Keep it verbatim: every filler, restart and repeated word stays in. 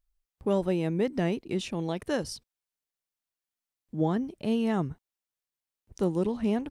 twelve a m midnight is shown like this. one a m The little hand